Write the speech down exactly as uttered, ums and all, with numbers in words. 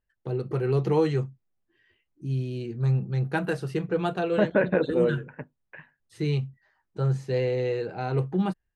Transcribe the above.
pa- por el otro hoyo. Y me, me encanta eso, siempre mata a los enemigos de Otro hoyo. una. Sí, entonces a los Pumas